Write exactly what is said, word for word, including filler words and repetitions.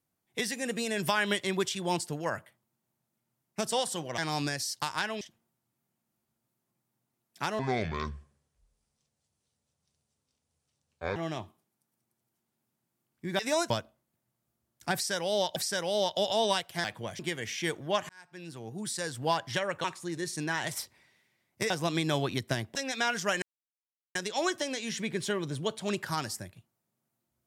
Is it going to be an environment in which he wants to work? That's also what I on this. I, I don't. I don't know, man. I don't know. You got the only, but I've said all. I've said all. All, all I can. I question. Give a shit what happens or who says what. Jericho Moxley, this and that. It's, it does let me know what you think. The thing that matters right now. Now, the only thing that you should be concerned with is what Tony Khan is thinking.